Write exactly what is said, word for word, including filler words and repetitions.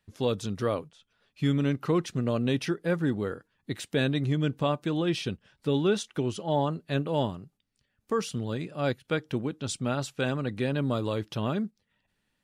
floods and droughts, human encroachment on nature everywhere, expanding human population. The list goes on and on. Personally, I expect to witness mass famine again in my lifetime,